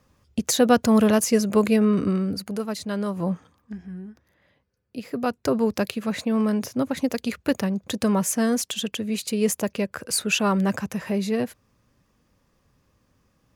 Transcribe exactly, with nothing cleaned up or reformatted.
I trzeba tą relację z Bogiem zbudować na nowo. Mhm. I chyba to był taki właśnie moment, no właśnie takich pytań. Czy to ma sens? Czy rzeczywiście jest tak, jak słyszałam na katechezie?